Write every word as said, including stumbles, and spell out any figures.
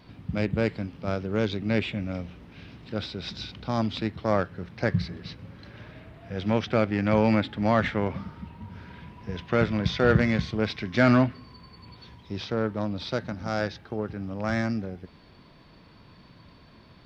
made vacant by the resignation of Justice Tom C. Clark of Texas. As most of you know, Mister Marshall is presently serving as Solicitor General. He served on the second highest court in the land, uh, the